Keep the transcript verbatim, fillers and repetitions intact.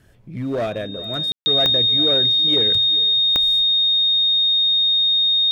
U R L. Once you provide that U R L here,